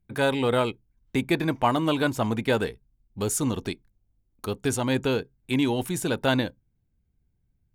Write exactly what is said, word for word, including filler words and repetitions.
ക്കാരിൽ ഒരാൾ ടിക്കറ്റിന് പണം നൽകാൻ സമ്മതിക്കാതെ ബസ് നിർത്തി. കൃത്യസമയത്ത് ഇനി ഓഫീസിൽ എത്താന്